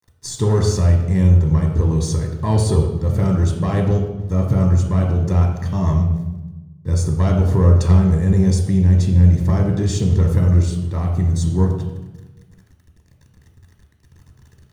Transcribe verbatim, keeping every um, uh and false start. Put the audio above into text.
store site and the MyPillow site. Also, the Founders Bible, the founders bible dot com. That's the Bible for our time, an N A S B nineteen ninety-five edition with our Founders documents worked